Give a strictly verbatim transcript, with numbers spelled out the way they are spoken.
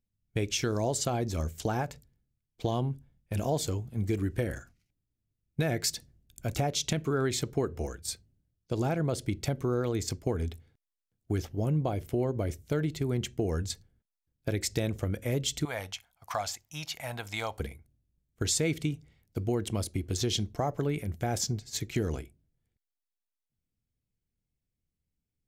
Make sure all sides are flat, plumb, and also in good repair. Next, attach temporary support boards. The ladder must be temporarily supported with one by four by thirty-two inch boards that extend from edge to edge across each end of the opening. For safety, the boards must be positioned properly and fastened securely.